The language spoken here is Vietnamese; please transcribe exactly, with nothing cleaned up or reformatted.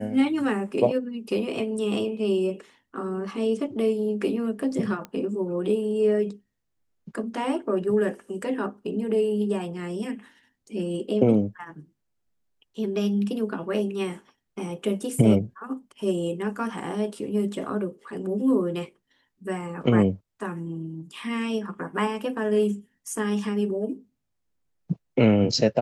Nếu như mà, kiểu Vâng. như kiểu như, em nhà em thì, ờ, hay thích đi, kiểu như, kết hợp, kiểu, vừa đi, ơ, công tác rồi du lịch, kết hợp, kiểu như, đi dài ngày á. Thì em biết Ừm. là em đang cái nhu cầu của em nha, là trên chiếc xe Ừm. đó thì nó có thể, kiểu như, chở được khoảng bốn người nè, và khoảng Ừm. tầm hai hoặc là ba cái vali size hai mươi bốn. Ừm, xe